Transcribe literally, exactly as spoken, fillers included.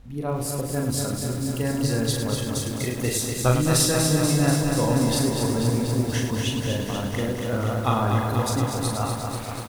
Bíral svatému srdcem ze společnosti Kryptis. Bavíme se mezi jiné o tom, jestli podle něj už použíte parket a jak to vlastně postává.